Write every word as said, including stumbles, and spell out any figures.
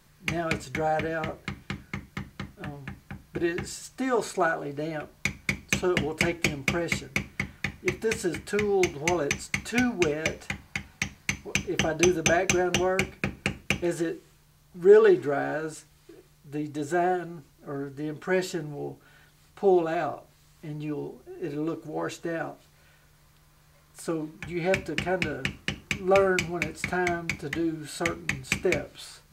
Now it's dried out, um, but it's still slightly damp, so it will take the impression. If this is tooled while it's too wet, if I do the background work, as it really dries, the design or the impression will pull out and you'll it'll look washed out. So you have to kind of learn when it's time to do certain steps.